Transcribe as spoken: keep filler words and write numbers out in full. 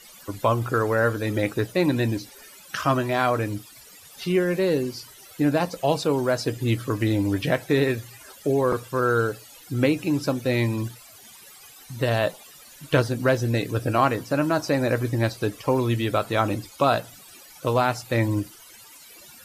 or bunker or wherever they make their thing, and then is coming out and here it is. You know, that's also a recipe for being rejected or for making something that doesn't resonate with an audience. And I'm not saying that everything has to totally be about the audience, but the last thing